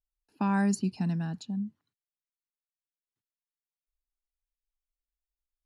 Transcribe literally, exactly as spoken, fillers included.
far as you can imagine.